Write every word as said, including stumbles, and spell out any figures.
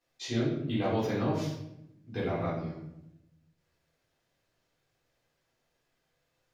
Y la voz en off de la radio.